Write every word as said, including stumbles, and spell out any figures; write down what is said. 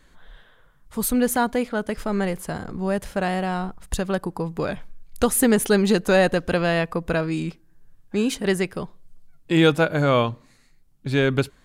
V osmdesátých letech v Americe vojet frajera v převleku kovboje. To si myslím, že to je teprve jako pravý, víš, riziko. Jo, ta, jo. Že bez